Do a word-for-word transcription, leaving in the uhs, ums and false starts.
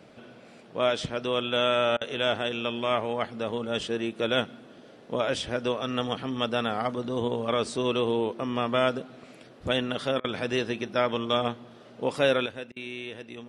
وأشهد أن لا إله إلا الله وحده لا شريك له وأشهد أن محمدًا عبده ورسوله أما بعد فإن خير الحديث كتاب الله وخير الهدي هدي